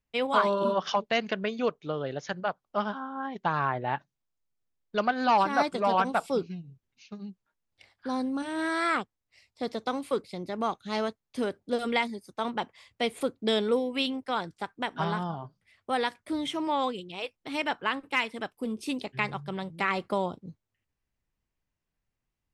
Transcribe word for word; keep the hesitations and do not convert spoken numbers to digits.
ไม่ไหวเออเขาเต้นกันไม่หยุดเลยแล้วฉันแบบเอ้ยตายแล้วแล้วมันร้อนใช่แบบร้อแต่เธอต้องฝึกนแบบอื้อหือร้อนมากเธอจะต้องฝึกฉันจะบอกให้ว่าเธอเริ่มแรกเธอจะต้องแบบไปฝึกเดินลู่วิ่งก่อนสักแบบอ๋อวันละวันละครึ่งชั่วโมงอย่างเงี้ยให้ให้แบบร่างกายเธอแบบคุ้นชินกับอืการออกกำลังกายมก่อน